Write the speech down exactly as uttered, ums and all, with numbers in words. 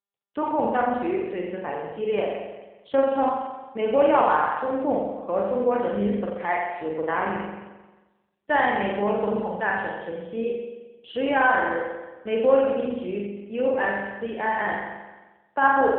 中共当局对此反应激烈，声称美国要把中共和中国人民分开，绝不搭理。在美国总统大选前夕，十月二日，美国移民局 U S C I S 发布